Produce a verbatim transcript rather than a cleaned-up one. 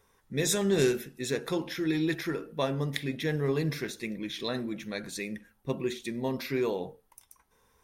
Maisonneuve is a culturally literate bi-monthly general interest English language magazine published in Montreal.